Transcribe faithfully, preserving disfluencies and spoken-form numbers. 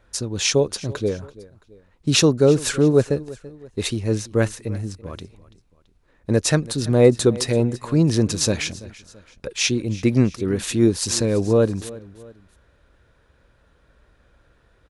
answer was short and clear. He shall go through with it if he has breath in his body. An attempt was made to obtain the Queen's intercession, but she indignantly refused to say a word in